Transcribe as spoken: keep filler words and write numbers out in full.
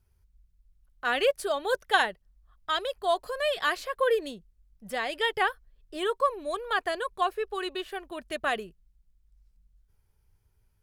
আরে চমৎকার! আমি কখনোই আশা করিনি জায়গাটা এরকম মন মাতানো কফি পরিবেশন করতে পারে।